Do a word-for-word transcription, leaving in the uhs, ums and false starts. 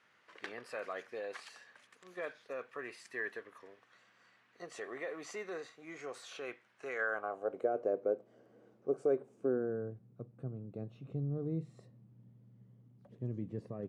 the inside like this. We've got a pretty stereotypical insert. We got we see the usual shape there, and I've already got that, but looks like for upcoming Genshiken release, it's going to be just like